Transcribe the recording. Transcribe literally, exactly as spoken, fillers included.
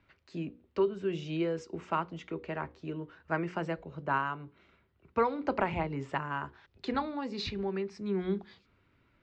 que todos os dias o fato de que eu quero aquilo vai me fazer acordar pronta para realizar, que não existe em momentos nenhum